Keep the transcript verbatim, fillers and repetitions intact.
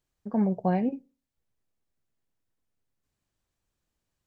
¿Como cuál?